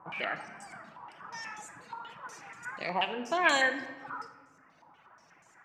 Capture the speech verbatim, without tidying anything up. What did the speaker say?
up there. They're having fun.